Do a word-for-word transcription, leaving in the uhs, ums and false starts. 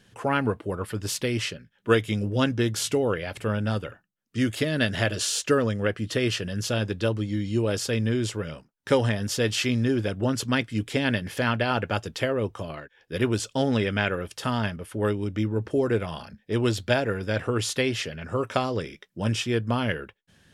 crime reporter for the station, breaking one big story after another. Buchanan had a sterling reputation inside the W U S A newsroom. Cohan said she knew that once Mike Buchanan found out about the tarot card, that it was only a matter of time before it would be reported on. It was better that her station and her colleague, one she admired,